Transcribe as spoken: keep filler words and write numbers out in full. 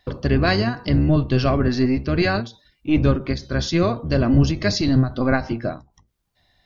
Treballa en moltes obres editorials i d'orquestració de la música cinematogràfica.